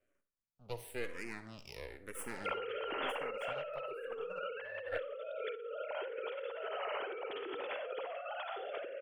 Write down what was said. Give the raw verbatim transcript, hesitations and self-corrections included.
بس يعني بس